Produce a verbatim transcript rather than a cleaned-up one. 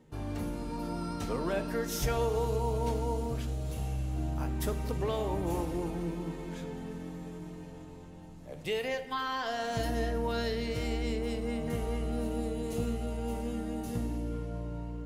The record showed I took the blows, I did it my way.